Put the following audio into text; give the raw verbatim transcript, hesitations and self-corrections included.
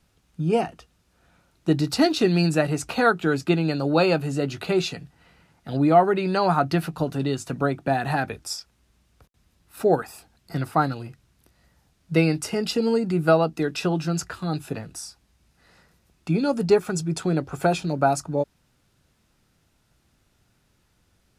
Yet, the detention means that his character is getting in the way of his education, and we already know how difficult it is to break bad habits. Fourth, and finally, they intentionally develop their children's confidence. Do you know the difference between a professional basketball